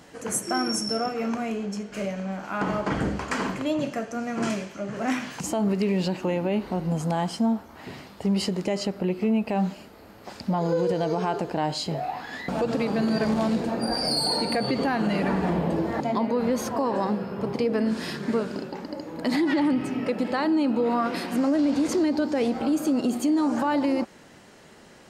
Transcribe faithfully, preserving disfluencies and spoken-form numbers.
Це стан здоров'я моєї дитини, а клініка – то не мої проблеми. Стан будівлі жахливий, однозначно. Тим більше дитяча поліклініка мала бути набагато краще. Потрібен ремонт і капітальний ремонт. Обов'язково потрібен ремонт капітальний, бо з малими дітьми тут і плісінь, і стіни обвалюють.